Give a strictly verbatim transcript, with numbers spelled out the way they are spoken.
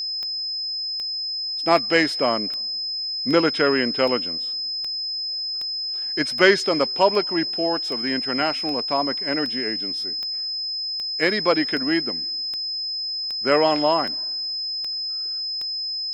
It's not based on military intelligence. It's based on the public reports of the International Atomic Energy Agency. Anybody could read them. They're online.